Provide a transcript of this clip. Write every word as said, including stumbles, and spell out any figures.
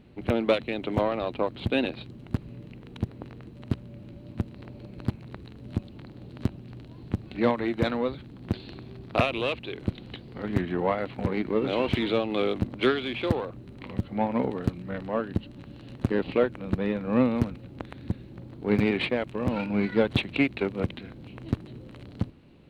I'm coming back in tomorrow, and I'll talk to Stennis. You want to eat dinner with us? I'd love to. Well, does your wife want to eat with us? No, she's on the Jersey Shore. Well, come on over. And Mary Margaret's here flirting with me in the room, and we need a chaperone. We got Chiquita, but... Uh,